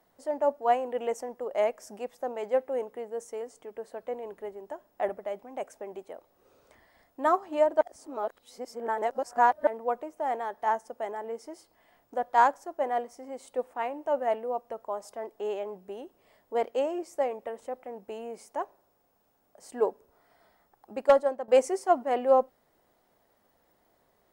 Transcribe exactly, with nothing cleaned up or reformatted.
of Y in relation to X gives the measure to increase the sales due to certain increase in the advertisement expenditure. Now, here the and what is the task of analysis? The task of analysis is to find the value of the constant A and B, where A is the intercept and B is the slope, because on the basis of value of